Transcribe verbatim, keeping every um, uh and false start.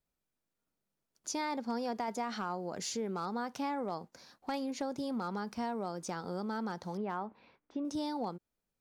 亲爱的朋友，大家好，我是毛妈 Carol， 欢迎收听毛妈 Carol 讲鹅妈妈童谣。今天我们